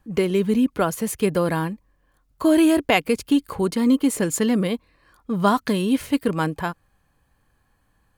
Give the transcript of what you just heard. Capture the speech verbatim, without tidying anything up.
Delivery process کے دوران courier package کے کھو جانے کے سلسلے میں واقعی فکر مند تھا۔